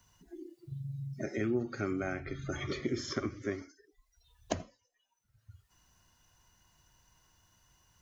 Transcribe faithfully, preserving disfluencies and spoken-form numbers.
It will come back if I do something.